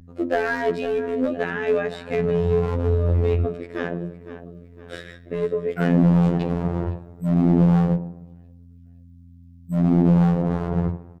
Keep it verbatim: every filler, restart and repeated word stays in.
Mudar de me mudar, eu acho que é meio, meio complicado. Meio complicado.